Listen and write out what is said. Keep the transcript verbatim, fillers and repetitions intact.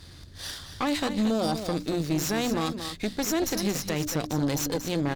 I heard more from Uwe Zehmer, who presented his data on this at the American